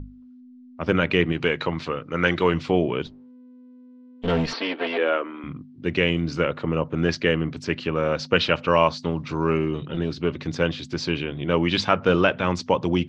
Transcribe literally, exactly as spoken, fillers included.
I think that gave me a bit of comfort. And then going forward, you know, you see the um, the games that are coming up in this game in particular, especially after Arsenal drew, and it was a bit of a contentious decision. You know, we just had the letdown spot the week